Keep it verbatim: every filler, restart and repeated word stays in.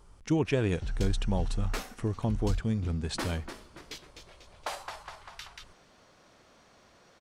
George Eliot goes to Malta for a convoy to England this day.